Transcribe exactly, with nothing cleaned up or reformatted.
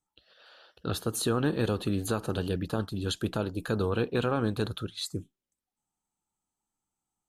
La stazione era utilizzata dagli abitanti di Ospitale di Cadore e raramente da turisti.